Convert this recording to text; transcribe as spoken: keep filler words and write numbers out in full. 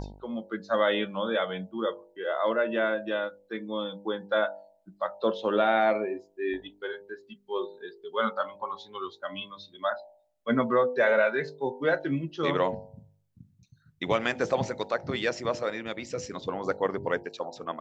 así como pensaba ir, ¿no? De aventura, porque ahora ya, ya tengo en cuenta el factor solar, este, diferentes tipos, este, bueno, también conociendo los caminos y demás. Bueno, bro, te agradezco, cuídate mucho. Sí, bro. Igualmente, estamos en contacto y ya si vas a venir me avisas, si nos ponemos de acuerdo y por ahí te echamos una mano.